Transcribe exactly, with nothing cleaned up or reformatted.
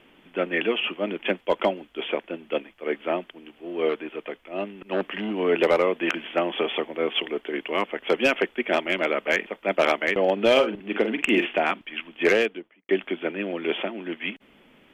données-là, souvent, ne tiennent pas compte de certaines données. Par exemple, au niveau euh, des Autochtones, non plus euh, la valeur des résidences euh, secondaires sur le territoire. Fait que ça vient affecter quand même à la baisse certains paramètres. On a une économie qui est stable, puis je vous dirais, depuis quelques années, on le sent, on le vit.